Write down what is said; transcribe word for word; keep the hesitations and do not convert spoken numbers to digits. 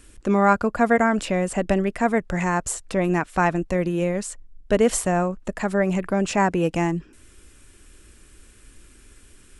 The Morocco-covered armchairs had been recovered, perhaps, during that five and thirty years, but if so, the covering had grown shabby again.